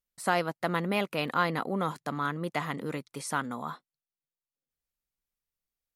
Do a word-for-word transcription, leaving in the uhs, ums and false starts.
saivat tämän melkein aina unohtamaan, mitä hän yritti sanoa.